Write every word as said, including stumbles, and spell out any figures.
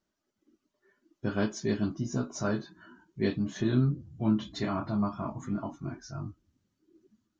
Bereits während dieser Zeit werden Film- und Theatermacher auf ihn aufmerksam.